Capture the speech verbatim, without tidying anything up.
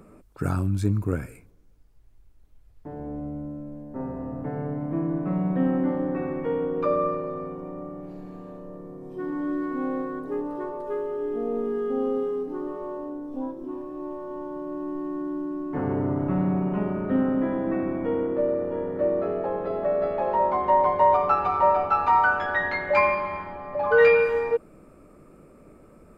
drowns in grey.